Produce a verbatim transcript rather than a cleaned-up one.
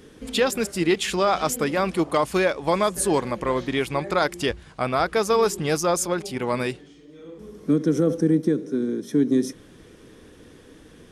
В частности, речь шла о стоянке у кафе «Ванадзор» на правобережном тракте. Она оказалась не заасфальтированной. Но это же авторитет сегодня.